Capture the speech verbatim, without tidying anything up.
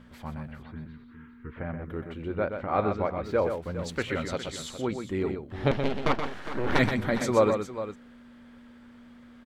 financial thing for a family group to do that. For others like myself, when especially on such a sweet deal, it makes a lot of